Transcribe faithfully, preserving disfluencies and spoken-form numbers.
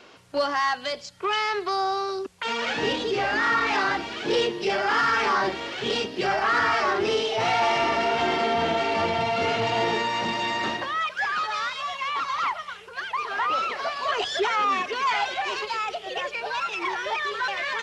We'll have it scrambled. Keep your eye on, keep your eye on, keep your eye on the air. Come on, Tom! Come on, Tom!